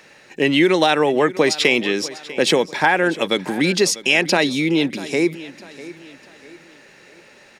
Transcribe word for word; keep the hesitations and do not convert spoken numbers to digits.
In unilateral workplace changes that show a pattern of egregious anti-union behavior,